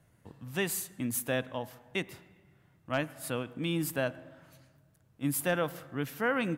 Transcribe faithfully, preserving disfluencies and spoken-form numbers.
this instead of it, right? So it means that instead of referring